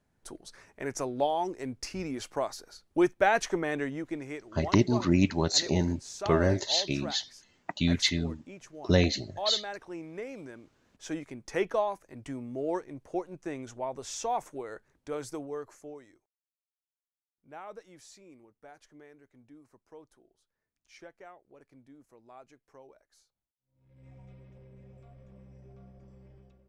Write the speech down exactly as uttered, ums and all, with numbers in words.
tools, and it's a long and tedious process. With Batch Commander, you can hit I didn't read what's in parentheses due to laziness. Automatically name them so you can take off and do more important things while the software does the work for you. Now that you've seen what Batch Commander can do for Pro Tools, check out what it can do for Logic Pro X.